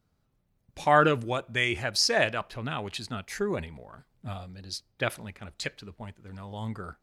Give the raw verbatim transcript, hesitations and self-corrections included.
part of what they have said up till now, which is not true anymore. Um, it is definitely kind of tipped to the point that they're no longer